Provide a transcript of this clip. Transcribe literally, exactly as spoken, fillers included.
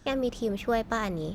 แกมีทีมช่วยป้าอันนี้